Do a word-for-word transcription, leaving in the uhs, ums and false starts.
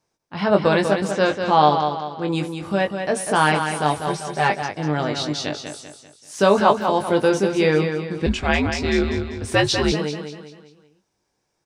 I have a bonus episode called When You Put Aside Self-Respect in Relationships. So helpful for those of you who've been trying to essentially